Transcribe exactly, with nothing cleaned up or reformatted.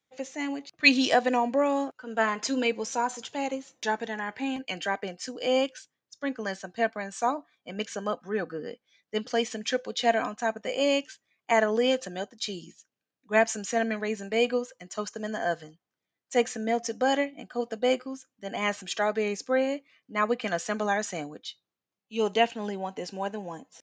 breakfast sandwich. Preheat oven on broil. Combine two maple sausage patties. Drop it in our pan and drop in two eggs. Sprinkle in some pepper and salt and mix them up real good. Then place some triple cheddar on top of the eggs. Add a lid to melt the cheese. Grab some cinnamon raisin bagels and toast them in the oven. Take some melted butter and coat the bagels, then add some strawberry spread. Now we can assemble our sandwich. You'll definitely want this more than once.